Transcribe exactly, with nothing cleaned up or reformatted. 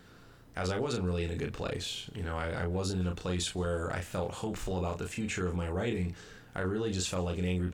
as I wasn't really in a good place. You know, I, I wasn't in a place where I felt hopeful about the future of my writing. I really just felt like an angry